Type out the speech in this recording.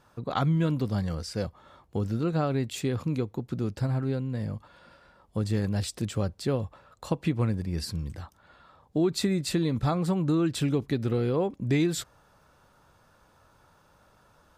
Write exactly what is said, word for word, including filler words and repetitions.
그리고 안면도 다녀왔어요. 모두들 가을에 취해 흥겹고 뿌듯한 하루였네요. 어제 날씨도 좋았죠? 커피 보내드리겠습니다. 오칠이칠 님 방송 늘 즐겁게 들어요. 내일 수...